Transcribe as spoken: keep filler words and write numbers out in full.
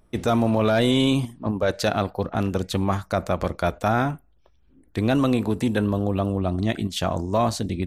Kita memulai membaca Al-Quran terjemah kata per kata dengan mengikuti dan mengulang-ulangnya insya Allah sedikit